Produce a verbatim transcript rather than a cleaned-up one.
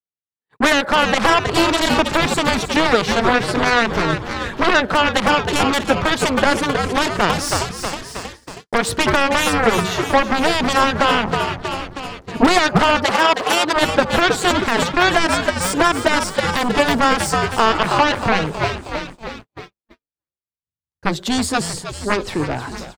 We are called to help even if the person is Jewish and we're Samaritan. We are called to help even if the person doesn't like us, or speak our language, or believe in our God. We are called to help even if the person has hurt us, snubbed us, and gave us uh, a heartbreak. Because Jesus went through that.